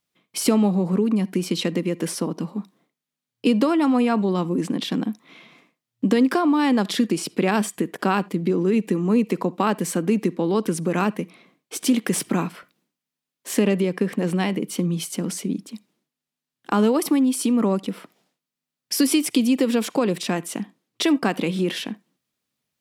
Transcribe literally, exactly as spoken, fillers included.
сьомого грудня тисяча дев'ятисотого. І доля моя була визначена. Донька має навчитись прясти, ткати, білити, мити, копати, садити, полоти, збирати. Стільки справ, серед яких не знайдеться місця у світі. Але ось мені сім років. Сусідські діти вже в школі вчаться. Чим Катря гірша?